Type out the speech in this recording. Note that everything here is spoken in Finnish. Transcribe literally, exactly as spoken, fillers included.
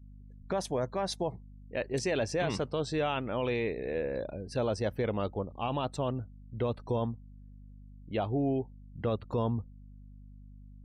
kasvo ja kasvo. Ja, ja siellä seassa hmm. tosiaan oli sellaisia firmoja kuin Amazon piste com, Yahoo piste com,